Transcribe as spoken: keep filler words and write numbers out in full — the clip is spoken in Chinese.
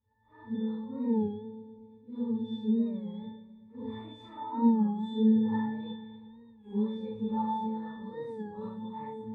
他可能会用一些不太恰当的方式来做写提报信啊，或者是关注孩子